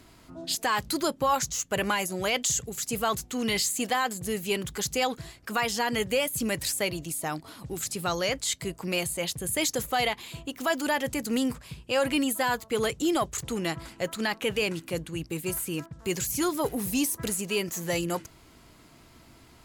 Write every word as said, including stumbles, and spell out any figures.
Está tudo a postos para mais um L E D S, o Festival de Tunas Cidade de Viana do Castelo, que vai já na décima terceira edição. O Festival L E D S, que começa esta sexta-feira e que vai durar até domingo, é organizado pela Inoportuna, a tuna académica do I P V C. Pedro Silva, o vice-presidente da Inoportuna,